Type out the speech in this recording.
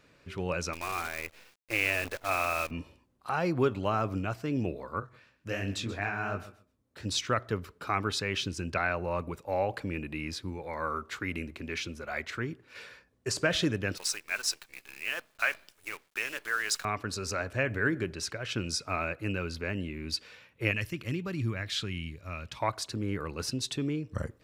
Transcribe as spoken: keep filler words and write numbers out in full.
as am I. And um, I would love nothing more than to have constructive conversations and dialogue with all communities who are treating the conditions that I treat, especially the dental sleep medicine community. I've, I've you know, been at various conferences. I've had very good discussions uh, in those venues. And I think anybody who actually uh, talks to me or listens to me right.